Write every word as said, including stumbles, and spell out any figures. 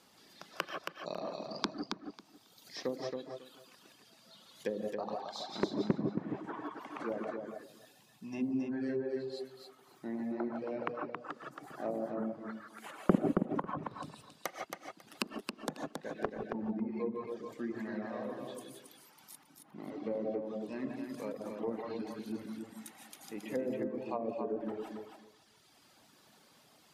uh, short, short, bed box, neighbors, and uh, um, got that over three hundred dollars. Not a bad little thing, but unfortunately this is a terrible positive.